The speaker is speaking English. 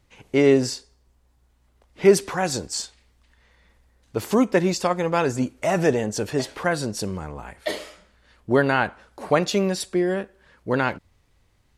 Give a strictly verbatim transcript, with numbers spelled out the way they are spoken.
is His presence. The fruit that He's talking about is the evidence of His presence in my life. We're not quenching the Spirit. We're not